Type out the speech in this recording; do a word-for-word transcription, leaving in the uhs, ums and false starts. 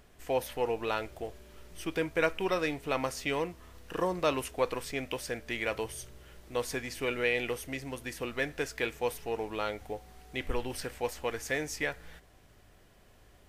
fósforo blanco. Su temperatura de inflamación ronda los cuatrocientos centígrados. No se disuelve en los mismos disolventes que el fósforo blanco, ni produce fosforescencia,